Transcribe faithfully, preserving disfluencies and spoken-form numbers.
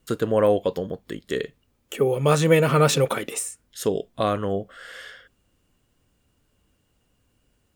せてもらおうかと思っていて。今日は真面目な話の回です。そう。あの、